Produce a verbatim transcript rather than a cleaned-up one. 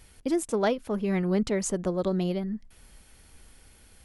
"It is delightful here in winter," said the little maiden.